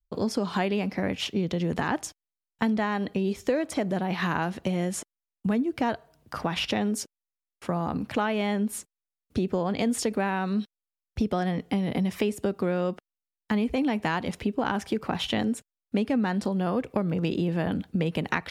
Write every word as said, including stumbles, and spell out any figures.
I also highly encourage you to do that. And then a third tip that I have is when you get questions from clients, people on Instagram, people in a, in, in a Facebook group, anything like that, if people ask you questions, make a mental note or maybe even make an action